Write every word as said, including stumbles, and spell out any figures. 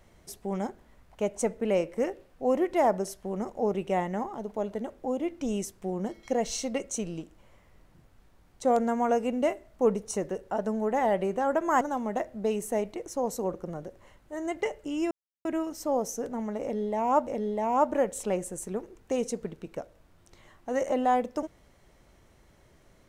Spoon കെച്ചപ്പിലേക്ക് ഒരു table spoon oregano, അതുപോലെ തന്നെ ഒരു ടീസ്പൂണ് ക്രഷ്ഡ് ചില്ലി, ചുവന്ന മുളകിൻ്റെ പൊടിച്ചത് അതും കൂടെ ആഡ് ചെയ്ത് അവിടെ നമ്മുടെ ബേസായിട്ട് സോസ് കൊടുക്കുന്നത്. എന്നിട്ട് ഈ ഒരു സോസ് നമ്മൾ എല്ലാ എല്ലാ ബ്രെഡ് സ്ലൈസസിലും തേച്ച് പിടിപ്പിക്കുക. അത് എല്ലായിടത്തും